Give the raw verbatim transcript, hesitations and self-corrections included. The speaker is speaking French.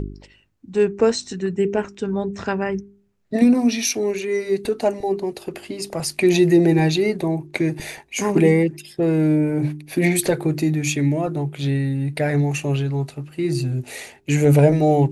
de poste de département de travail? Non, non, j'ai changé totalement d'entreprise parce que j'ai déménagé, donc euh, je Ah oui. voulais être euh, juste à côté de chez moi, donc j'ai carrément changé d'entreprise. Euh, Je veux vraiment